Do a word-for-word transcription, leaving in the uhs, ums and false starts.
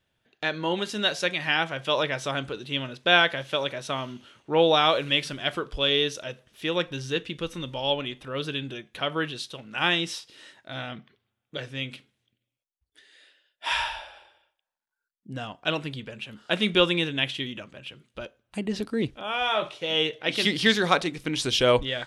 At moments in that second half, I felt like I saw him put the team on his back. I felt like I saw him roll out and make some effort plays. I feel like the zip he puts on the ball when he throws it into coverage is still nice. Um, I think... No, I don't think you bench him. I think building into next year, you don't bench him. But I disagree. Okay. I can. Here, here's your hot take to finish the show. Yeah.